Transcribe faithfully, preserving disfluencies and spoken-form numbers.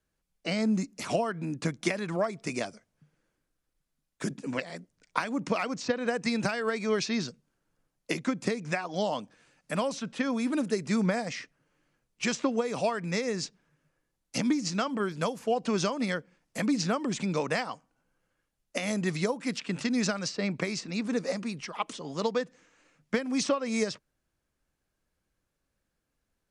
and Harden to get it right together. Could I would put I would set it at the entire regular season. It could take that long. And also, too, even if they do mesh, just the way Harden is, Embiid's numbers, no fault to his own here, Embiid's numbers can go down. And if Jokic continues on the same pace, and even if Embiid drops a little bit, Ben, we saw the E S P N